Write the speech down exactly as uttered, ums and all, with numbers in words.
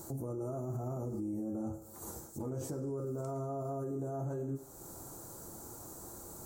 فلا هادي له ونشهد أن لا إله إلا